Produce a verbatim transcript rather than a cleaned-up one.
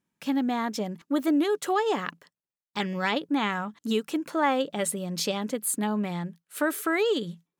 can imagine with a new toy app. And right now, you can play as the Enchanted Snowman for free.